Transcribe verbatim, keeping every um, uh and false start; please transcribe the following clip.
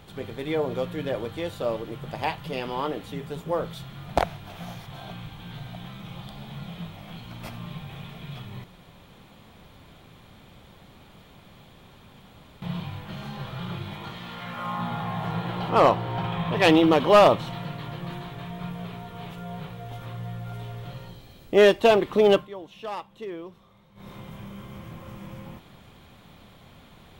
Let's make a video and go through that with you. So let me put the hat cam on and see if this works. Oh, I think I need my gloves. Yeah, time to clean up the old shop too.